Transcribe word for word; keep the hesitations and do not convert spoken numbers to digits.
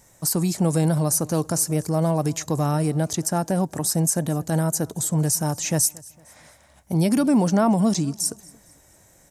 Hlasových novin hlasatelka Světlana Lavičková třicátého prvního prosince devatenáct set osmdesát šest. Někdo by možná mohl říct,